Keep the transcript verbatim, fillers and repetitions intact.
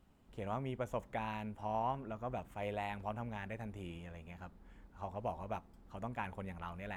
เขียนว่ามีประสบการณ์พร้อมแล้วก็แบบไฟแรงพร้อมทำงานได้ทันทีอะไรเงี้ยครับเขาเขาบอกว่าแบบเขาต้องการคนอย่างเราเนี่ยแห